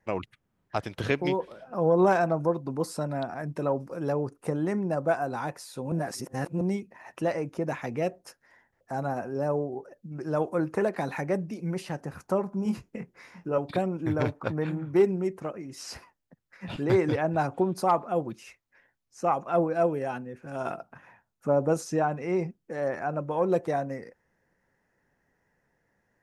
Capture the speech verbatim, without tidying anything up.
انا قلت هتنتخبني. و... والله انا برضو، بص انا انت لو لو اتكلمنا بقى العكس وقلنا اسئلتني هتلاقي كده حاجات. انا لو لو قلت لك على الحاجات دي مش هتختارني. لو كان لو من بين مية رئيس. ليه؟ لان هكون صعب قوي. صعب قوي قوي يعني ف فبس يعني ايه، آه، انا بقول لك يعني